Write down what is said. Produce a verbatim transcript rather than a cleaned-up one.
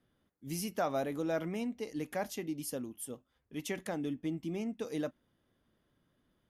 Visitava regolarmente le carceri di Saluzzo, ricercando il pentimento e la